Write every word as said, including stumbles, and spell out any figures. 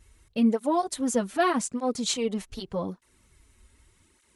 In the vault was a vast multitude of people.